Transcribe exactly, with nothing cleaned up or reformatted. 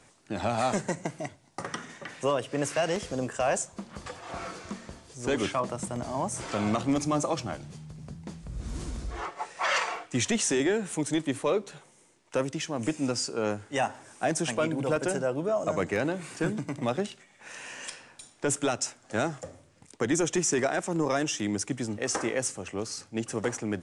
Ja. So, ich bin jetzt fertig mit dem Kreis. So Sehr gut. Schaut das dann aus. Dann machen wir uns mal ins Ausschneiden. Die Stichsäge funktioniert wie folgt. Darf ich dich schon mal bitten, das äh, ja. einzuspannen, die Platte? Bitte darüber, oder? Aber gerne, Tim, mache ich. Das Blatt, ja. Bei dieser Stichsäge einfach nur reinschieben. Es gibt diesen S D S-Verschluss, nicht zu verwechseln mit